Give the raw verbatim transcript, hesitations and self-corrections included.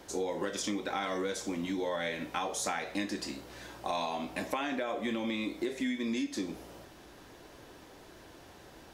or registering with the I R S when you are an outside entity, um, and find out, you know what I mean, if you even need to